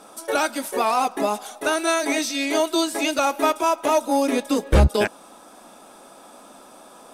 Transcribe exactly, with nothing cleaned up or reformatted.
Traque fapa, tá na região do Zinga, vai pra pau, guri, tu tá top.